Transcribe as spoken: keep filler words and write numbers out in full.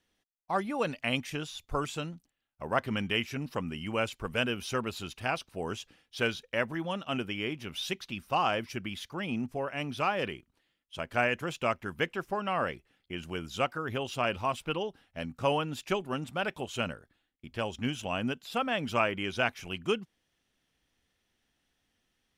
Are you an anxious person? A recommendation from the U S Preventive Services Task Force says everyone under the age of sixty-five should be screened for anxiety. Psychiatrist Doctor Victor Fornari is with Zucker Hillside Hospital and Cohen's Children's Medical Center. He tells Newsline that some anxiety is actually good.